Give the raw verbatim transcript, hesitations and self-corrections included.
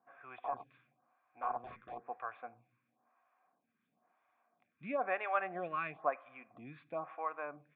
who is just not a very grateful person? Do you have anyone in your life like you do stuff for them,